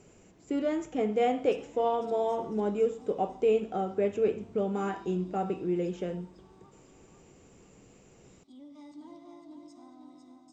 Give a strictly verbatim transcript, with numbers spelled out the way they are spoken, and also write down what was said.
students can then take four more modules to obtain a graduate diploma in public relation